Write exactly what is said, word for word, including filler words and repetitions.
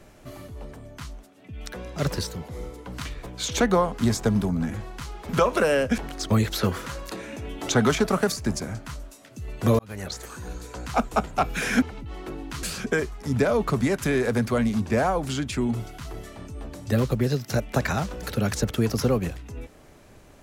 Artystą. Z czego jestem dumny? Dobre! Z moich psów. Czego się trochę wstydzę? Bałaganiarstwa. Ideał kobiety, ewentualnie ideał w życiu? Ideał kobiety to ta, taka, która akceptuje to, co robię.